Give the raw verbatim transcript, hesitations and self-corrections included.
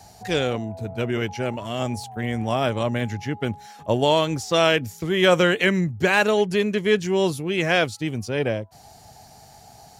Welcome to W H M On Screen Live. I'm Andrew Chupin. Alongside three other embattled individuals, we have Steven Sadak.